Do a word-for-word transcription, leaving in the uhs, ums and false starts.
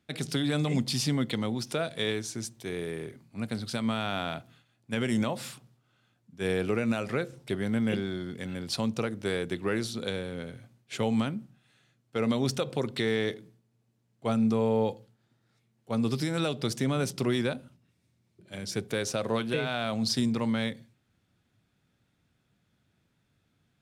que estoy oyendo sí. muchísimo y que me gusta es este una canción que se llama Never Enough de Loren Allred, que viene en el, en el soundtrack de The Greatest eh, Showman. Pero me gusta porque cuando, cuando tú tienes la autoestima destruida, eh, se te desarrolla sí. un síndrome